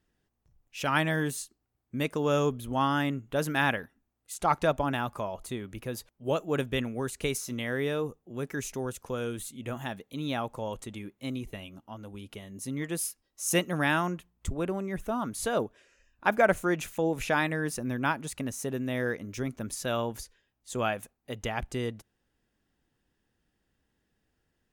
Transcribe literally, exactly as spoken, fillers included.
Shiners, Michelob's, wine, doesn't matter. Stocked up on alcohol too, because what would have been worst case scenario, liquor stores closed, you don't have any alcohol to do anything on the weekends, and you're just sitting around twiddling your thumbs. So I've got a fridge full of Shiners, and they're not just going to sit in there and drink themselves, so I've adapted